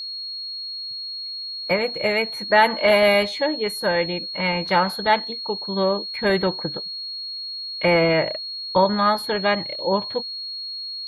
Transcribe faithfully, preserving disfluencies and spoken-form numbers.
Evet, evet. Ben eee, şöyle söyleyeyim. Eee, Cansu, ben ilkokulu köyde okudum. Eee, ondan sonra ben ortaokul